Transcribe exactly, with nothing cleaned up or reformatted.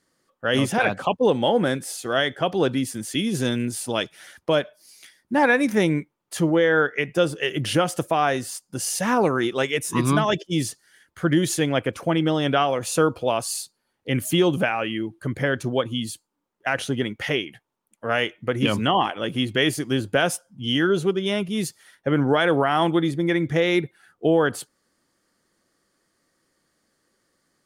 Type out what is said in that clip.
right? No, he's had bad. a couple of moments, right? A couple of decent seasons, like, but not anything to where it does it justifies the salary. Like it's mm-hmm. it's not like he's producing like a twenty million dollars surplus in field value compared to what he's actually getting paid, right? But he's yeah. not. Like he's basically his best years with the Yankees have been right around what he's been getting paid, or it's